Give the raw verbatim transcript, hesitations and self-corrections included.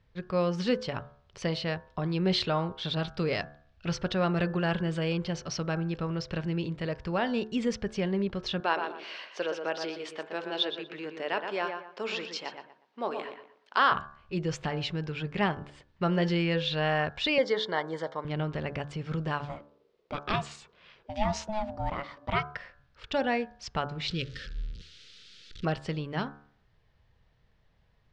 tylko z życia. W sensie oni myślą, że żartuję. Rozpoczęłam regularne zajęcia z osobami niepełnosprawnymi intelektualnie i ze specjalnymi potrzebami. Coraz bardziej jestem pewna, że biblioterapia to życie. Moje. A, i dostaliśmy duży grant. Mam nadzieję, że przyjedziesz na niezapomnianą delegację w Rudawy. P S. Wiosny w górach brak. Wczoraj spadł śnieg. Marcelina?